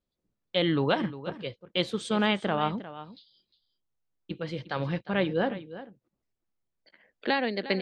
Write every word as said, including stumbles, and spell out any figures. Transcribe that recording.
el lugar, porque es su zona de trabajo y pues si estamos es para ayudar. Claro, independientemente